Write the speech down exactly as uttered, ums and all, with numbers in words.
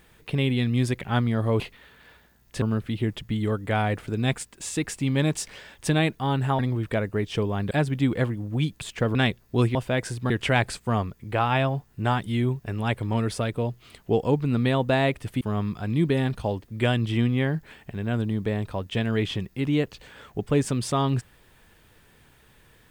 Canadian music. I'm your host, Tim Murphy, here to be your guide for the next sixty minutes. Tonight on Howling, we've got a great show lined up, as we do every week. Trevor Knight will hear F X's tracks from Guile, Not You, and Like a Motorcycle. We'll open the mailbag to feature from a new band called Gun Junior and another new band called Generation Idiot. We'll play some songs